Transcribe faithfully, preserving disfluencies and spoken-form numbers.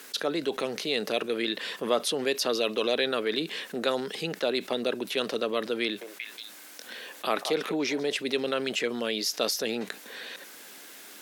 Սկալի դոկանքի ենթարկվել վաթսունվեց հազար դոլարեն ավելի կամ հինգ տարի փանդարգության դադարվել։ Արգելքը ուժի մեջ պիտի մնա մինչև մայիս տասնհինգ։